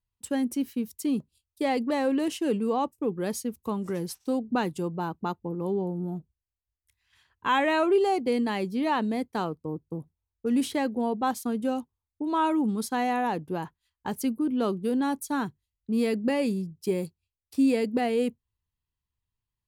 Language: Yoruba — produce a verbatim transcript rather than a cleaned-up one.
twenty fifteen kí ẹgbẹ́ olóṣèlú All Progressives Congress tó gbàjọba àpapọ̀ lọ́wọ́ wọn. Ààrẹ orílẹ̀-èdè Nàìjíríà mẹ́ta ọ̀tọ̀ọ̀tọ̀ Olúṣẹ́gun Ọbásanjọ́, Umaru Musa Yar'Adua àti Goodluck Jonathan ní ẹgbẹ́ yìí jẹ́ kí ẹgbẹ́ A